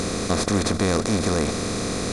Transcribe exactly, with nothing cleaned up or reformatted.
Must reach a bill eagerly.